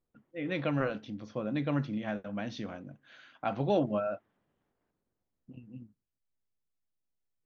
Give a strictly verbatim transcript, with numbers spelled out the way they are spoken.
那那哥们儿挺不错的，那哥们儿挺厉害的，我蛮喜欢的啊。不过我，嗯嗯